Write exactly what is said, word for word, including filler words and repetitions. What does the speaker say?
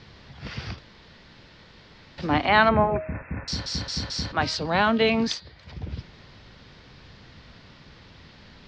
my animals, my surroundings.